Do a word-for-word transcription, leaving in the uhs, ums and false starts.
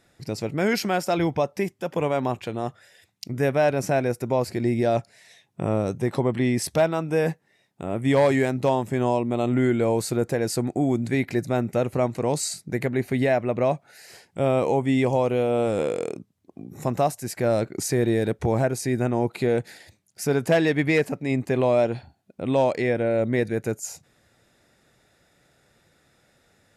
Men hur som helst allihopa, titta på de här matcherna. Det är världens härligaste basketliga. uh, Det kommer bli spännande. uh, Vi har ju en damfinal mellan Luleå och Södertälje som oundvikligt väntar framför oss. Det kan bli för jävla bra. uh, Och vi har uh, fantastiska serier på här sidan. Och uh, Södertälje, vi vet att ni inte la er, la er uh, medvetet